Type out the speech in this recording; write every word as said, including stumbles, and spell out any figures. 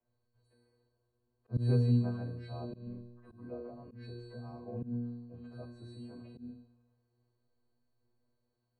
Das hört sich nach einem schadenden Kugellager an, schätzte Aaron und kratzte sich am Kinn.